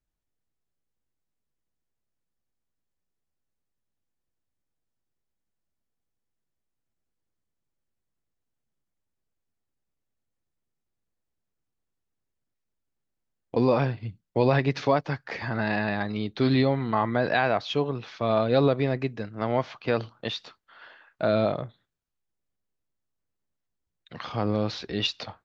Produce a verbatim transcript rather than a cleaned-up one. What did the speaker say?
والله والله جيت في وقتك. انا يعني طول اليوم عمال قاعد على الشغل، فيلا بينا جدا، انا موافق، يلا قشطة. آه خلاص قشطة.